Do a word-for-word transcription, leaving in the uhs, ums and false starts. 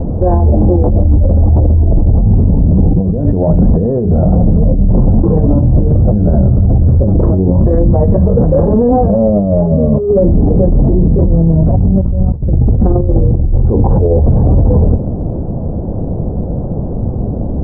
Daddy walked the stairs out. And then... Stairs back up. So cool.